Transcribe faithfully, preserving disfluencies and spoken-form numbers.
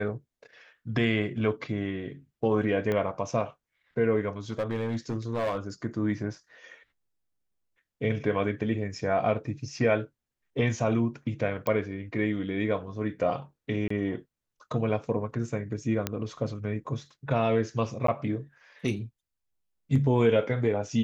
de lo que podría llegar a pasar. Pero digamos, yo también he visto esos avances que tú dices en temas de inteligencia artificial en salud y también me parece increíble, digamos, ahorita eh, como la forma que se están investigando los casos médicos cada vez más rápido Sí, y poder atender así